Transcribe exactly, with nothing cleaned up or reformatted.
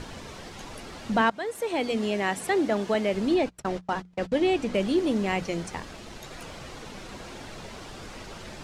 Babansu Helen yana son dangwalar miyar tankwa da biredi dalilin yajinta.